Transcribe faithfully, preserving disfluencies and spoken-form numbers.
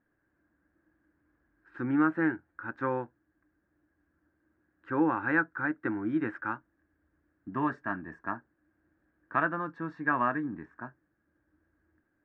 すみません、課長。今日は早く帰ってもいいですか？どうしたんですか？体の調子が悪いんですか？